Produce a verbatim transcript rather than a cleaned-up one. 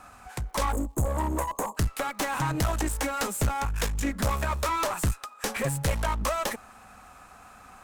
Corre como que a guerra não descansa. De Grove a balas, respeita a banca.